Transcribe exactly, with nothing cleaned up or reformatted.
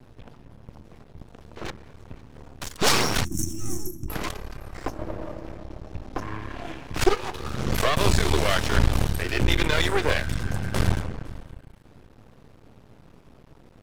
Bravo Zulu Archer. They didn't even know you were there.